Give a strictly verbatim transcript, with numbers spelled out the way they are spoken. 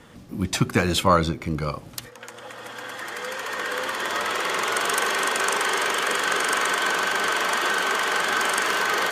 We took that as far as it can go.